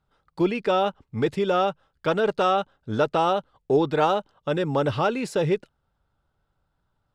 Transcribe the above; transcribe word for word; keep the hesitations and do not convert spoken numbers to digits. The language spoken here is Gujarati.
કુલિકા, મિથિલા, કનરતા, લતા, ઓદ્રા અને મનહાલી સહિત